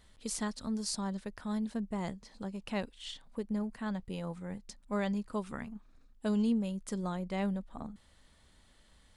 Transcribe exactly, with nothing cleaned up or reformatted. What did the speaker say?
She sat on the side of a kind of a bed, like a couch, with no canopy over it, or any covering, only made to lie down upon.